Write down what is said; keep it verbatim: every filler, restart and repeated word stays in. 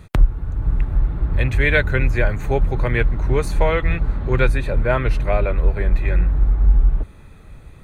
Entweder können Sie einem vorprogrammierten Kurs folgen oder sich an Wärmestrahlern orientieren.